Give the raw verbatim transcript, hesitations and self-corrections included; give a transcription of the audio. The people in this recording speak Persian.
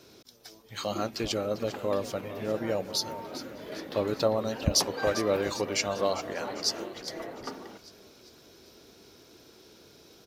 می‌خواهند تجارت و کارآفرینی را بیاموزند تا بتوانند کسب و کاری برای خودشان راه بیندازند.